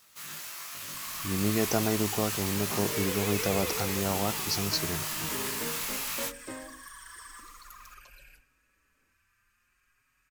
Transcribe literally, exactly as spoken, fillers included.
Bi mila eta hamairukoak ehuneko hirurogeita bat handiagoak izan ziren.